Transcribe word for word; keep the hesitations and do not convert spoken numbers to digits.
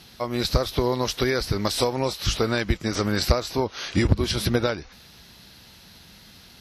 Ministarstvo je ono što jeste, masovnost, što je najbitnije za ministarstvo i u budućnosti medalje.